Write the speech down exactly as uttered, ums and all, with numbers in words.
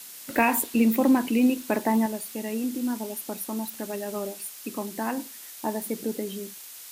En tot cas, l'informe clínic pertany a l'esfera íntima de les persones treballadores i, com tal, ha de ser protegit.